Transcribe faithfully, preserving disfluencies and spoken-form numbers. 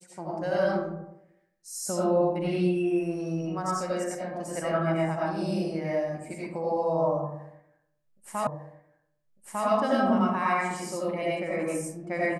contando sobre umas coisas que aconteceram na minha família, que ficou faltando uma parte sobre a intervenção